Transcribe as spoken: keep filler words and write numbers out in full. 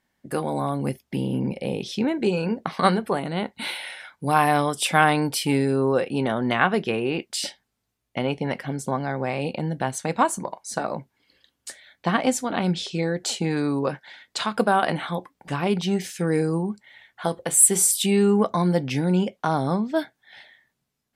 go along with being a human being on the planet while trying to, you know, navigate anything that comes along our way in the best way possible. So that is what I'm here to talk about and help guide you through, help assist you on the journey of.